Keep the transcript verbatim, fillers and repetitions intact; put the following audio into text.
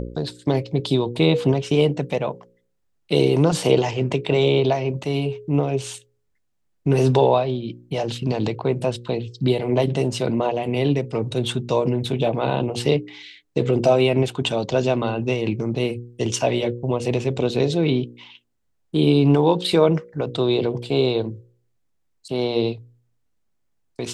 pues me, me equivoqué, fue un accidente, pero eh, no sé, la gente cree, la gente no es, no es boba y, y al final de cuentas, pues vieron la intención mala en él, de pronto en su tono, en su llamada, no sé, de pronto habían escuchado otras llamadas de él donde él sabía cómo hacer ese proceso y, y no hubo opción, lo tuvieron que, que